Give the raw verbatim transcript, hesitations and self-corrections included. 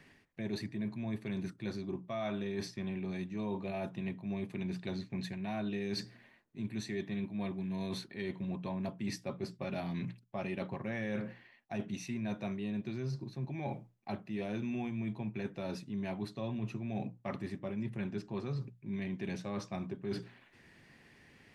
pero sí tiene como diferentes clases grupales, tiene lo de yoga, tiene como diferentes clases funcionales, inclusive tienen como algunos, eh, como toda una pista pues para, para ir a correr, hay piscina también, entonces son como actividades muy, muy completas y me ha gustado mucho como participar en diferentes cosas, me interesa bastante pues